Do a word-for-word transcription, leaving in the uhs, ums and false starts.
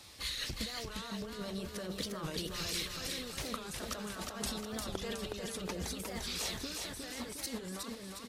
De aur am venit primăverii. Încă în săptămâna paginii, noaptelele sunt închise, nu se să redeschid în noapte.